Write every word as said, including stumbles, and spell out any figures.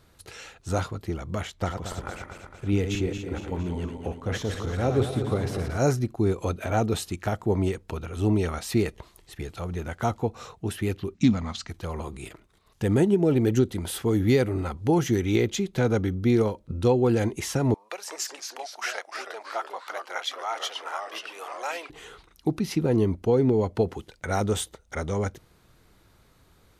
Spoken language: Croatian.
zahvatila baš tako snažno. Riječ je, napominjem, o kršćanskoj radosti koja se razlikuje od radosti kakvom je podrazumijeva svijet. Svijet ovdje dakako u svjetlu Ivanovske teologije. Temeljimo li međutim svoju vjeru na Božjoj riječi, tada bi bio dovoljan i samo brzinski pokušaj putem kakva pretraživača na Bibliji online, upisivanjem pojmova poput radost, radovati,